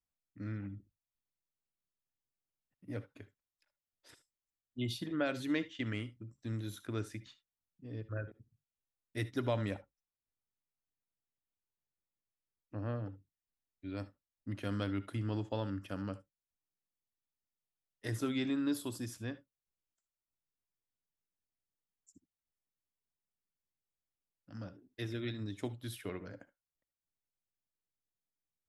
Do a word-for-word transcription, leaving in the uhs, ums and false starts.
Hmm, yok yok. Yeşil mercimek yemeği. Dümdüz klasik. E, mer- etli bamya. Aha, güzel. Mükemmel bir kıymalı falan mükemmel. Ezogelinli sosisli. Ama ezogelin de çok düz çorba ya.